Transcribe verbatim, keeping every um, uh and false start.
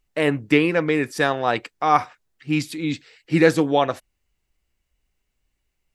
and Dana made it sound like, ah, he's, he's he doesn't want to